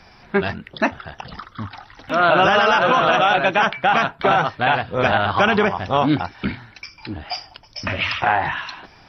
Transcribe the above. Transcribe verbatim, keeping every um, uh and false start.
来来来来来，干干干干，来来干干这杯啊！哎呀，哎呀，